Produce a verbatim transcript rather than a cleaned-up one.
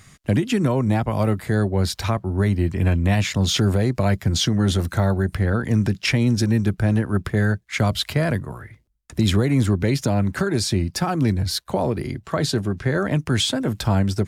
Now, did you know Napa Auto Care was top rated in a national survey by consumers of car repair in the chains and independent repair shops category? These ratings were based on courtesy, timeliness, quality, price of repair, and percent of times the